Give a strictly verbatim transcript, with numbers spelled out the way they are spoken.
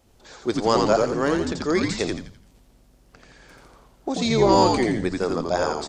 With wonder, I ran to greet him. "What are you arguing with them about?"